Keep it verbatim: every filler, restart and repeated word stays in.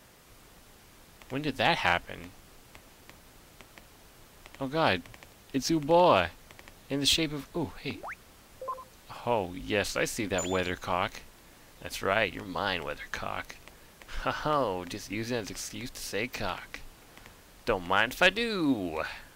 When did that happen? Oh god, it's Uboa in the shape of... Oh, hey. Oh, yes, I see that weathercock. That's right, you're mine, weathercock. Ho-ho, just using it as an excuse to say cock. Don't mind if I do.